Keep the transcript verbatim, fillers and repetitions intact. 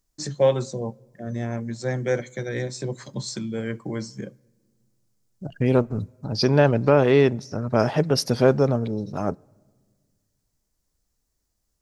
نسي خالص اهو، يعني مش زي امبارح كده، ايه سيبك في نص الكويز يعني. أخيرا عايزين نعمل بقى إيه. أنا بحب أستفاد أنا من القعدة.